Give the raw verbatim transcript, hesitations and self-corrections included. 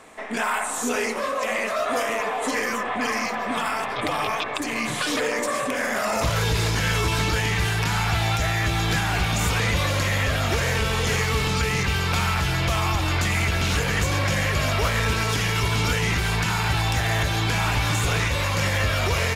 Not sleep, and when you leave, my body shakes. Now when you leave, I cannot sleep, and when you leave, my body shakes. And when you leave, I cannot sleep, and when